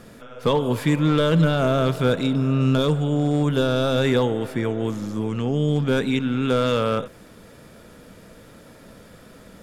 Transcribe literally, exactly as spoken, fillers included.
فاغفر لنا فإنه لا يغفر الذنوب إلا